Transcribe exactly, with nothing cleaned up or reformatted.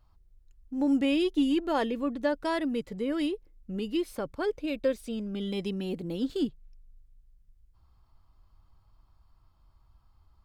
मुंबई गी बालीवुड दा घर मिथदे होई मिगी सफल थिएटर सीन मिलने दी मेद नेईं ही।